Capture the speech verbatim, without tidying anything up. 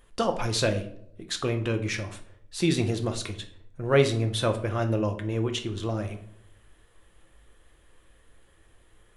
"Stop, I say!" exclaimed Ergushov, seizing his musket and raising himself behind the log near which he was lying.